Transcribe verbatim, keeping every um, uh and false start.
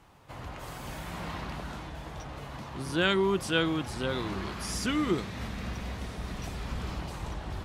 Sehr gut, sehr gut, sehr gut. So.